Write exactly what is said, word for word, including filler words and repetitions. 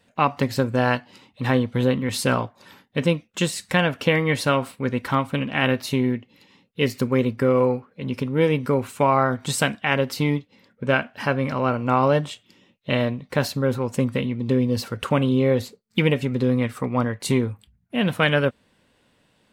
optics of that and how you present yourself. I think just kind of carrying yourself with a confident attitude is the way to go, and you can really go far just on attitude without having a lot of knowledge, and customers will think that you've been doing this for twenty years, even if you've been doing it for one or two. And to find other